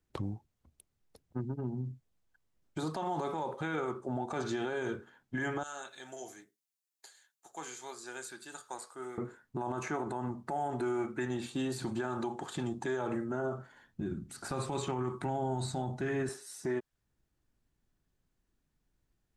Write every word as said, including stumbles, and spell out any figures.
tout. Mhm, mhm. Je suis totalement d'accord. Après, euh, pour mon cas, je dirais l'humain est mauvais. Pourquoi je choisirais ce titre? Parce que la nature donne tant de bénéfices ou bien d'opportunités à l'humain, euh, que ça soit sur le plan santé, c'est